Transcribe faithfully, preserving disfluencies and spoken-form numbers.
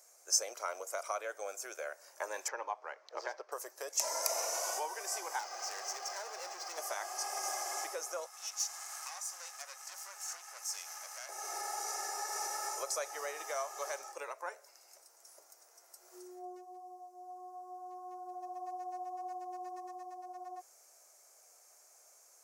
the same time with that hot air going through there, and then turn them upright. Is okay. this the perfect pitch? Well, we're going to see what happens here. It's, it's kind of an interesting effect because they'll each oscillate at a different frequency, okay? Looks like you're ready to go. Go ahead and put it upright.